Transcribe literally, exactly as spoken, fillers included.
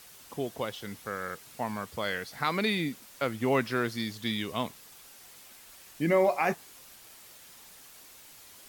cool question for former players. How many of your jerseys do you own? You know, I